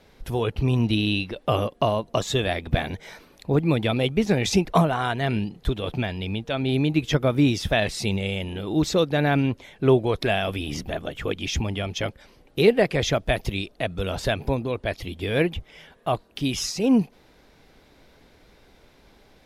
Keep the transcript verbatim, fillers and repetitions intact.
Volt mindig a, a, a szövegben. Hogy mondjam, egy bizonyos szint alá nem tudott menni, mint ami mindig csak a víz felszínén úszott, de nem lógott le a vízbe, vagy hogy is mondjam csak. Érdekes a Petri ebből a szempontból, Petri György, aki szint